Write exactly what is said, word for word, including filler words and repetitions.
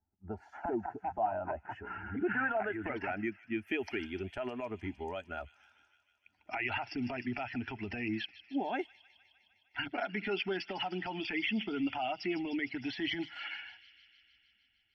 the Stoke by-election. You can do it on this programme. You, you feel free. You can tell a lot of people right now. Uh, you'll have to invite me back in a couple of days. Why? Uh, because we're still having conversations within the party and we'll make a decision